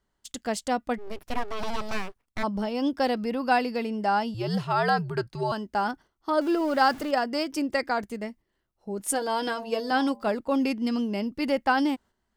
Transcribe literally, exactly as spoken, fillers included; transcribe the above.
ಅಷ್ಟ್ ಕಷ್ಟಪಟ್ ಬಿತ್ತಿರೋ ಬೆಳೆಯೆಲ್ಲ ಆ ಭಯಂಕರ ಬಿರುಗಾಳಿಗಳಿಂದ ಎಲ್ಲ್ ಹಾಳಾಗ್ಬಿಡತ್ವೋ ಅಂತ ಹಗ್ಲೂ ರಾತ್ರಿ ಅದೇ ಚಿಂತೆ ಕಾಡ್ತಿದೆ. ಹೋದ್ಸಲ ನಾವ್ ಎಲ್ಲನೂ ಕಳ್ಕೊಂಡಿದ್ದು ನಿಮ್ಗ್ ನೆನ್ಪಿದೆ ತಾನೇ?